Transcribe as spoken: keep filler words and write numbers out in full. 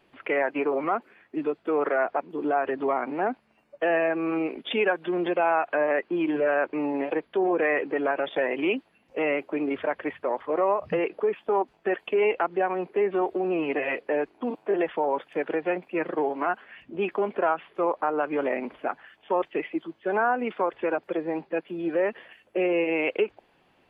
che è di Roma, il dottor Abdullah Redouan. Ehm, ci raggiungerà eh, il mh, rettore dell'Araceli, eh, quindi Fra Cristoforo, e questo perché abbiamo inteso unire eh, tutte le forze presenti a Roma di contrasto alla violenza, forze istituzionali, forze rappresentative eh, e